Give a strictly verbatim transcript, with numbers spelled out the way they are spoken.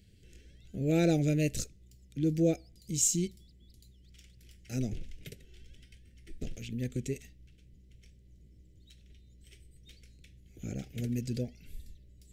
Voilà, on va mettre le bois ici. Ah non. Non, je l'ai mis à côté. Voilà, on va le mettre dedans.